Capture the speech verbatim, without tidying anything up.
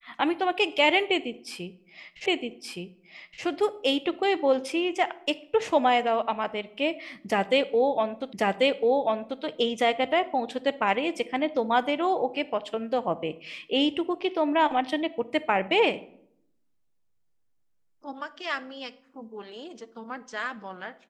আমি তোমাকে গ্যারেন্টি দিচ্ছি, সে দিচ্ছি। শুধু এইটুকুই বলছি যে একটু সময় দাও আমাদেরকে, যাতে ও অন্তত যাতে ও অন্তত এই জায়গাটায় পৌঁছতে পারে যেখানে তোমাদেরও ওকে পছন্দ হবে। এইটুকু কি তোমরা আমার জন্য করতে পারবে? তোমাকে আমি একটু বলি যে তোমার যা বলার